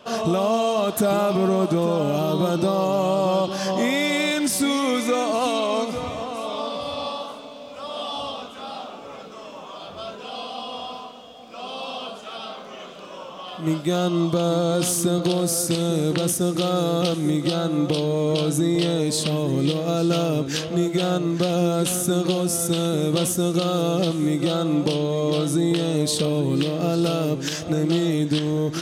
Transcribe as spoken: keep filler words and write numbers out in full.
لا تبرد ابدا این سوز آه میگن بس قصه بس غم، میگن بازی شال و علم، میگن بس قصه بس غم، میگن بازی شال و علم. نمیدونم